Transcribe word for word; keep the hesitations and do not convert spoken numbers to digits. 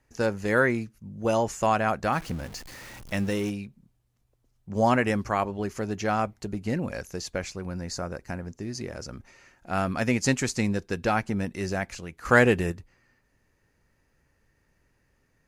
a very well thought out document, and they wanted him probably for the job to begin with, especially when they saw that kind of enthusiasm. Um, I think it's interesting that the document is actually credited